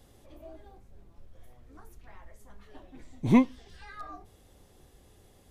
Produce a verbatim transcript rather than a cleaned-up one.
Muskrat or something.